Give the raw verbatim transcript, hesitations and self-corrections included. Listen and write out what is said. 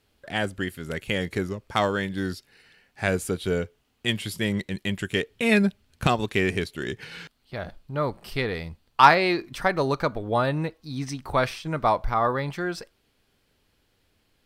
as brief as I can, because Power Rangers has such a interesting and intricate and complicated history. Yeah, no kidding. I tried to look up one easy question about Power Rangers.